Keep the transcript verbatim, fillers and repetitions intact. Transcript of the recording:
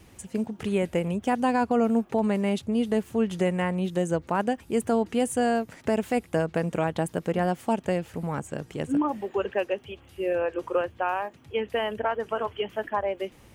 să fim cu prietenii, chiar dacă acolo nu pomenești nici de fulgi de nea, nici de zăpadă. Este o piesă perfectă pentru această perioadă, foarte frumoasă piesă. Mă bucur că găsiți lucrul ăsta. Este într-adevăr o piesă care